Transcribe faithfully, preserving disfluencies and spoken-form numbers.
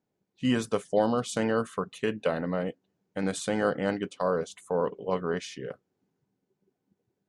He is the former singer for Kid Dynamite and the singer and guitarist for LaGrecia.